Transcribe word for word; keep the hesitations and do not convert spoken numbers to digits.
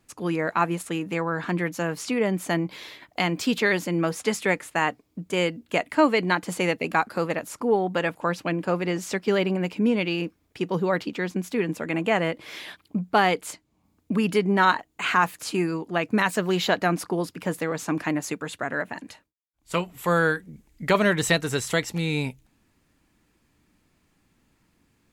school year. Obviously, there were hundreds of students and and teachers in most districts that did get COVID. Not to say that they got COVID at school, but of course, when COVID is circulating in the community, people who are teachers and students are going to get it. But we did not have to like massively shut down schools because there was some kind of super spreader event. So for Governor DeSantis, it strikes me